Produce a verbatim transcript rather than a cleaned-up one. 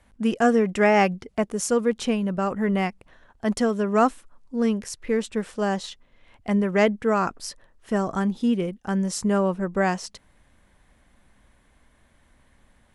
The other dragged at the silver chain about her neck until the rough links pierced her flesh, and the red drops fell unheeded on the snow of her breast.